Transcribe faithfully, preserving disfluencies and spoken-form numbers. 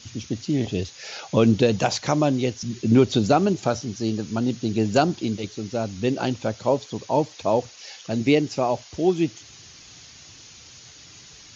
spezifisch ist. Und äh, das kann man jetzt nur zusammenfassend sehen. Man nimmt den Gesamtindex und sagt, wenn ein Verkaufsdruck auftaucht, dann werden zwar auch positiv